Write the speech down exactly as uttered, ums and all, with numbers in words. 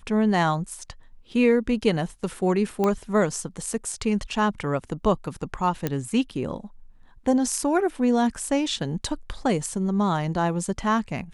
chapter announced, "Here beginneth the forty-fourth verse of the sixteenth chapter of the book of the prophet Ezekiel," then a sort of relaxation took place in the mind I was attacking.